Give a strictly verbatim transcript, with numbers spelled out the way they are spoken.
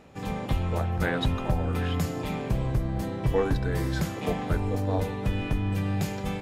like fast cars. One of these days, I'm gonna play football.